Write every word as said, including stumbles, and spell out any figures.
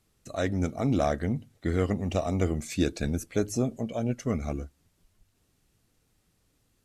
Zu eigenen Anlagen gehören unter anderem vier Tennisplätze und eine Turnhalle.